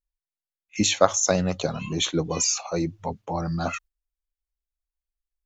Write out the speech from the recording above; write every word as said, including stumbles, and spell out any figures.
هیچ وقت سعی نکردم بهش لباسهای با بار منفی